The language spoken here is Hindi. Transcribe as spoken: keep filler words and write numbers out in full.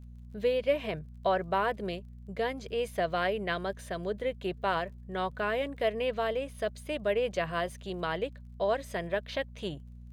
वे रहम और बाद में गंज-ए-सवाई नामक समुद्र के पार नौकायन करने वाले सबसे बड़े जहाज़ की मालिक और संरक्षक थी।